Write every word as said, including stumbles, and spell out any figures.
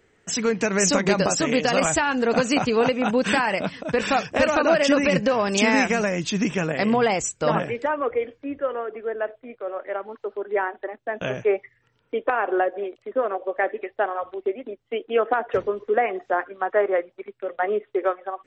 Intervento subito, a gamba subito tesa, Alessandro, così ti volevi buttare, per, fa- per eh, favore no, lo dica, perdoni ci eh. dica lei, ci dica lei, è molesto. No, diciamo che il titolo di quell'articolo era molto fuorviante, nel senso eh. che si parla di ci sono avvocati che stanno abusi edilizi. Io faccio consulenza in materia di diritto urbanistico, mi sono